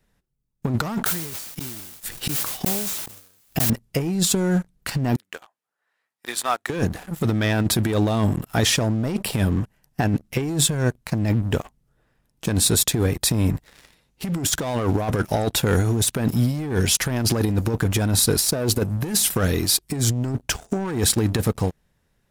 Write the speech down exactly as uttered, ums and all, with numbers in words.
When God creates Eve, he calls her an Ezer Kenegdo. It is not good for the man to be alone. I shall make him an Ezer Kenegdo. Genesis two eighteen. Hebrew scholar Robert Alter, who has spent years translating the book of Genesis, says that this phrase is notoriously difficult.